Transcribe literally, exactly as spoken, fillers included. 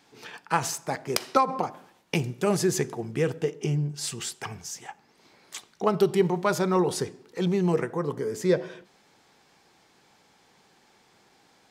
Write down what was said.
Hasta que topa, entonces se convierte en sustancia. ¿Cuánto tiempo pasa? No lo sé. El mismo recuerdo que decía,